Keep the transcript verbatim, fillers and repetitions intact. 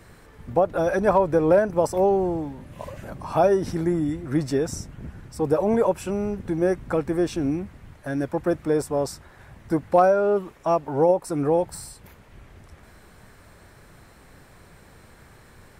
But uh, anyhow, the land was all high hilly ridges, so the only option to make cultivation an appropriate place was to pile up rocks and rocks.